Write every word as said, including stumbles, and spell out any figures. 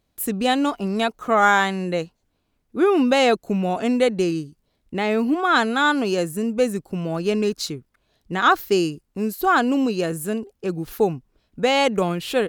tibia no nya kra nde. Rim be ye kumo nde de na ehuma anano ye zin bezi kumo ye n'echi. Na afe nso anum ye zin egu fom be donhwer